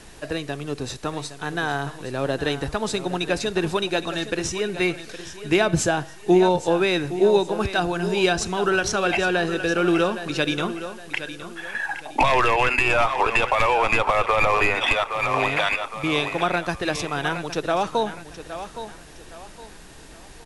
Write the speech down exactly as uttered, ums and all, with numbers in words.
treinta minutos, estamos a nada de la hora treinta. Estamos en comunicación telefónica con el presidente de ABSA, Hugo Obed. Hugo, ¿cómo estás? Buenos días. Mauro Larzábal te habla desde Pedroluro, Villarino. Mauro, buen día. Buen día para vos, buen día para toda la audiencia. ¿Cómo están? Bien, ¿cómo arrancaste la semana? ¿Mucho trabajo? ¿Mucho trabajo?